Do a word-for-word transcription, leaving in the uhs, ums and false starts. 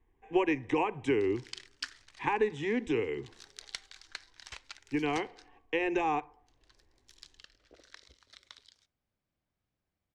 What did God do? How did you do? You know, and uh,